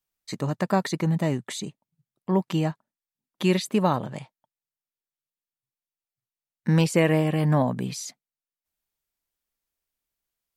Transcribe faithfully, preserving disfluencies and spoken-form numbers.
kaksituhattakaksikymmentäyksi. Lukija Kirsti Valve. Miserere nobis.